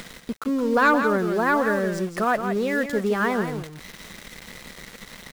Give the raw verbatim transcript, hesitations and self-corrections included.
It grew louder and louder as he got nearer to the island.